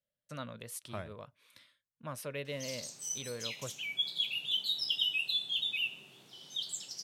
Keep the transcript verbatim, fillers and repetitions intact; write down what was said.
なのでスキー部は、はい、まあそれでねいろいろこ